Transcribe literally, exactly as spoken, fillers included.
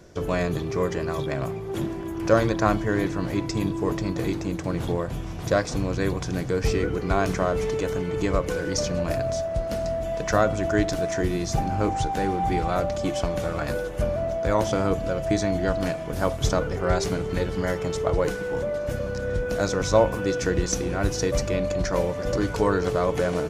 of land in Georgia and Alabama. During the time period from eighteen fourteen to eighteen twenty-four, Jackson was able to negotiate with nine tribes to get them to give up their eastern lands. The tribes agreed to the treaties in the hopes that they would be allowed to keep some of their land. They also hoped that appeasing the government would help to stop the harassment of Native Americans by white people. As a result of these treaties, the United States gained control over three quarters of Alabama